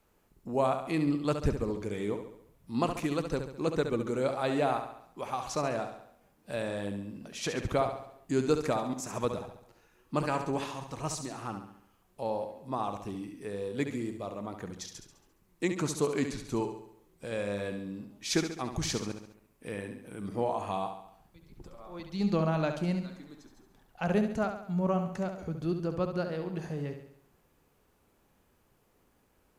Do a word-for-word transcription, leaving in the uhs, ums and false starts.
waa in la tabalgareeyo markii la la tabalgareeyo ayaa waxa akhsanaya een shacabka iyo dadka saxaafadda marka horta wax horta rasmi ahaan oo maartay lagii baarlamaanka ma jirto inkastoo ay jirto een shir aan ku shirnay een muxuu ahaa weydiin doonaa laakiin arrinta muranka xuduudda badda ee u dhaxeeyay